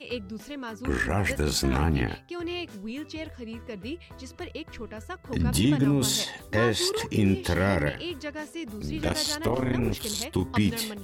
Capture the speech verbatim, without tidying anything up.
एक दूसरे Жажда знания. Dignus est intrare, достоин вступить